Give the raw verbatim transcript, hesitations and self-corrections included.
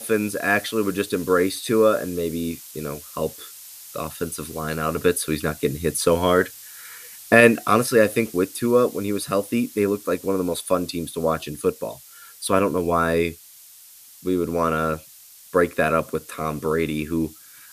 Dolphins actually would just embrace Tua and maybe, you know, help the offensive line out a bit so he's not getting hit so hard. And honestly, I think with Tua, when he was healthy, they looked like one of the most fun teams to watch in football. So I don't know why we would want to break that up with Tom Brady, who